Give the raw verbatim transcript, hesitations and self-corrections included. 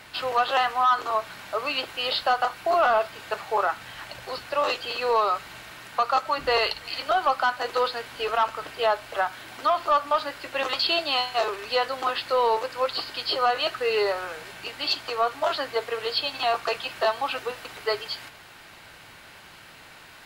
Уважаемую Анну вывести из штата хора, артистов хора, устроить ее по какой-то иной вакантной должности в рамках театра, но с возможностью привлечения, я думаю, что вы творческий человек и изыщите возможность для привлечения в каких-то, может быть, эпизодических